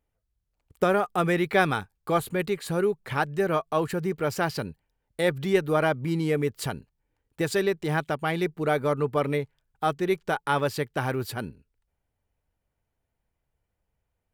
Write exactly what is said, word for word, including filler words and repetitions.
तर अमेरिकामा कस्मेटिक्सहरू खाद्य र औषधि प्रशासन, एफडिएद्वारा विनियमित छन्, त्यसैले त्यहाँ तपाईँले पुरा गर्नुपर्ने अतिरिक्त आवश्यकताहरू छन्।